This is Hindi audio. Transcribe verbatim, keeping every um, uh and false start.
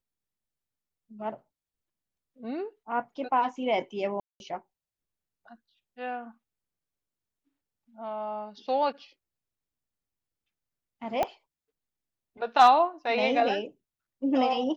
और हम्म। आपके पास ही रहती है वो हमेशा। अच्छा। आ, सोच। अरे बताओ सही है नहीं रे, गलत। तो नहीं।